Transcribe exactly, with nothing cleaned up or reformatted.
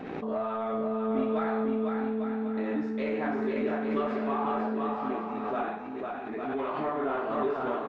It has to be, it must, must, must, must, and if you want to harmonize on this one,